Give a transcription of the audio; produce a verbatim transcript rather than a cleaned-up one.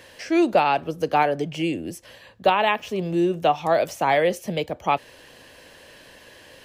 true God was the God of the Jews. God actually moved the heart of Cyrus to make a prophet.